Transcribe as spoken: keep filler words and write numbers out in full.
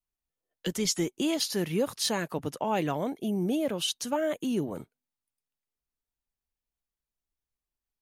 It is de earste rjochtsaak op it eilân yn mear as twa iuwen.